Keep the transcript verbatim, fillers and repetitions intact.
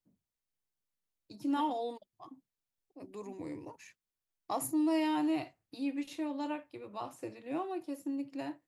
İkna olmama durumuymuş. Aslında yani iyi bir şey olarak gibi bahsediliyor ama kesinlikle